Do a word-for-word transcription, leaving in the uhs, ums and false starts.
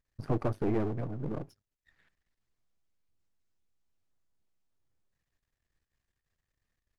اتفضل في إجابة كمان دلوقتي.